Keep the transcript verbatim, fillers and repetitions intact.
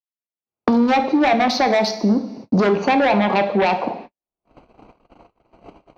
Iñaki Anasagasti, jeltzale amorratuak.